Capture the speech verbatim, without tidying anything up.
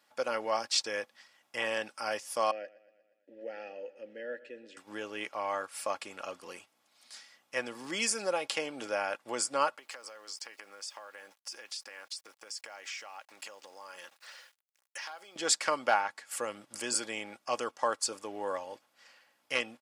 And I watched it, and I thought, wow, Americans really are fucking ugly. And the reason that I came to that was not because I was taking this hard-edged stance that this guy shot and killed a lion. Having just come back from visiting other parts of the world and